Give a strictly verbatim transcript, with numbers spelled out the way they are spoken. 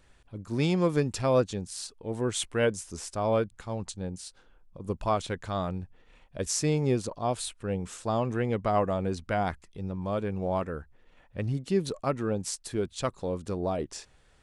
A gleam of intelligence overspreads the stolid countenance of the Pasha Khan at seeing his offspring floundering about on his back in the mud and water, and he gives utterance to a chuckle of delight.